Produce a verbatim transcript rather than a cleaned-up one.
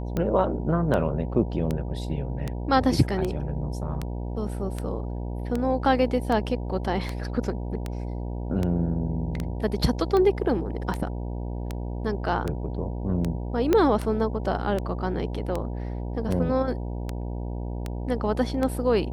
それはなんだろうね、空気読んでほしいよね。まあ確かに。そうそうそう。そのおかげでさ、結構大変なことにね。うーん。だってチャット飛んでくるもんね、朝。なんか、そういうこと、うん、まあ今はそんなことあるかわかんないけど、なんかその、うん、なんか私のすごい